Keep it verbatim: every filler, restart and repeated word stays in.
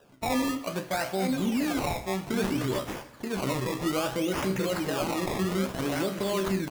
All of the platforms we have to listen to us. Please don't go through us and listen to us now. And we look forward to